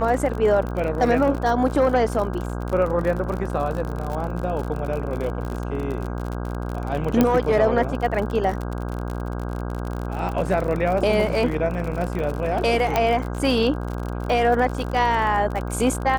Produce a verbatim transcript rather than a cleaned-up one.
el servidor. Pero también roleando. Me gustaba mucho uno de zombies. Pero roleando porque estabas en una banda o cómo era el roleo, porque es que hay muchos No, yo era ahora. Una chica tranquila. Ah, o sea, roleabas como eh, si estuvieran eh, en una ciudad real. Era, era, sí, era una chica taxista